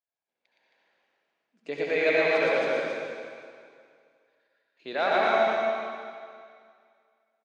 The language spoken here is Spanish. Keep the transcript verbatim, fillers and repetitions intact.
¿Quieres que te diga tres opciones? Jirafa,